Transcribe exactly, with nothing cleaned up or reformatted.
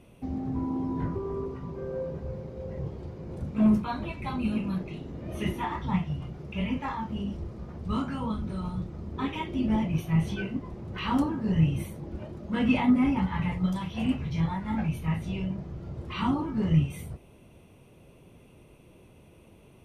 Penumpang yang kami hormati, sesaat lagi kereta api Bogowonto akan tiba di stasiun Haur Gelis. Bagi Anda yang akan mengakhiri perjalanan di stasiun Haur Gelis,